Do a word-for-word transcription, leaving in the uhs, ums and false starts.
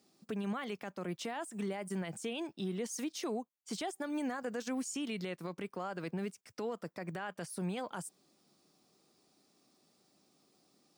понимали, который час, глядя на тень или свечу. Сейчас нам не надо даже усилий для этого прикладывать, но ведь кто-то когда-то сумел остановить